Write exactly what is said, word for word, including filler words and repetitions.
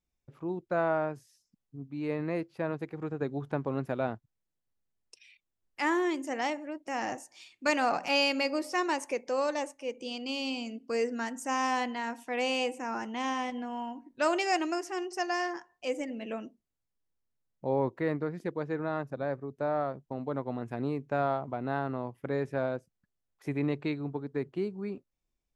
Frutas bien hechas, no sé qué frutas te gustan para una ensalada. Ah, ensalada de frutas. Bueno, eh, me gusta más que todo las que tienen pues manzana, fresa, banano. Lo único que no me gusta en ensalada es el melón. Ok, entonces se puede hacer una ensalada de fruta con, bueno, con manzanita, banano, fresas. Si tiene kiwi, un poquito de kiwi.